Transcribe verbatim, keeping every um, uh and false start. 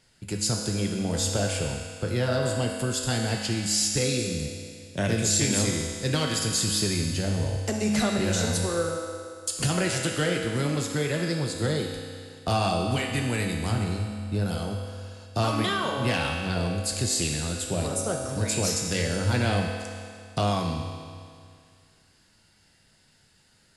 you get something even more special. But yeah, that was my first time actually staying at in Sioux City. And not just in Sioux City in general. And the accommodations you know? were... Accommodations are great. The room was great. Everything was great. Uh, we didn't win any money, you know. Um, oh, no. Yeah, no, it's a casino. That's why, well, that's not great. That's why it's there. I know. Um...